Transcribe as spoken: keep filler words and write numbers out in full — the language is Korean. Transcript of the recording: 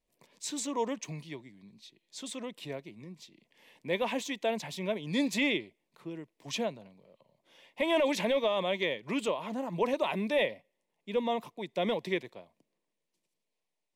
스스로를 존귀 여기고 있는지, 스스로를 귀하게 있는지, 내가 할 수 있다는 자신감이 있는지 그거를 보셔야 한다는 거예요. 행여나 우리 자녀가 만약에 루저, 아 나는 뭘 해도 안 돼, 이런 마음을 갖고 있다면 어떻게 해야 될까요?